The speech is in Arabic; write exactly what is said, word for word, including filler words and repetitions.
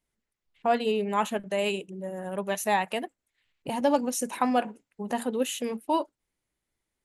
حوالي من عشر دقايق لربع ساعة كده، يا دوبك بس تحمر وتاخد وش من فوق.